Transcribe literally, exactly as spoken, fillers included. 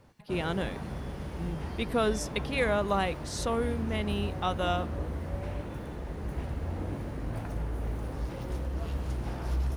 Keanu. Because Akira, like so many other